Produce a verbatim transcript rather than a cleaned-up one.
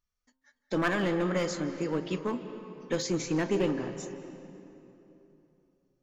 Tomaron el nombre de su antiguo equipo, los Cincinnati Bengals.